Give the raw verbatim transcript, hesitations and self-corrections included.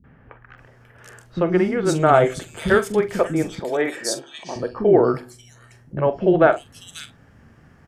So I'm going to use a knife to carefully cut the insulation on the cord, and I'll pull that